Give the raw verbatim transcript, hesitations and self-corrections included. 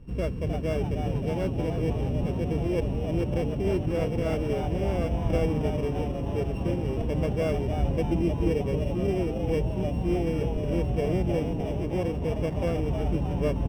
Как помогает организовать работу, это живет непростой для агрария, но правильно принятие решений помогает мобилизировать силы, сплотить силы Русской области и городской компании две тысячи двадцать.